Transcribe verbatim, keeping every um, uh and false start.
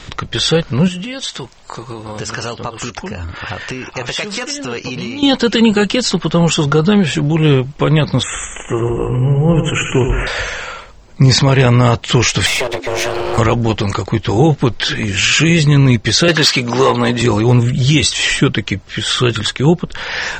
Писать, ну, с детства. Ты сказал попытка. А ты... а это кокетство или... Нет, это не кокетство, потому что с годами все более понятно становится, что несмотря на то, что все-таки уже наработан какой-то опыт и жизненный, и писательский, главное дело, и он есть все-таки писательский опыт,